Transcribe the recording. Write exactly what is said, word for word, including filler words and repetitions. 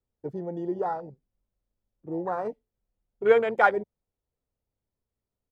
เธอพิมพ์วันนี้หรือยังรู้ไหมเรื่องนั้นกลายเป็น